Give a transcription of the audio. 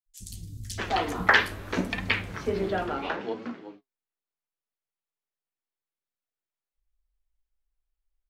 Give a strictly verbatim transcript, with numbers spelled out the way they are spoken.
代码，谢谢张老师。我们我们。